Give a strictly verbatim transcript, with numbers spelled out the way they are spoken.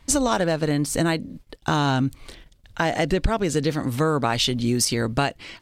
There's a lot of evidence, and I, um, I, I there probably is a different verb I should use here, but